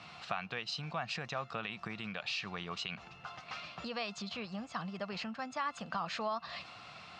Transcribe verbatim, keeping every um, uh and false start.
反对新冠社交隔离规定的示威游行。一位极具影响力的卫生专家警告说，